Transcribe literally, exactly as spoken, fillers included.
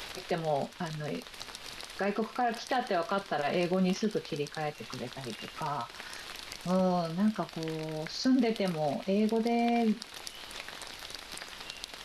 でもあの外国から来たって分かったら英語にすぐ切り替えてくれたりとか、うん、なんかこう住んでても英語で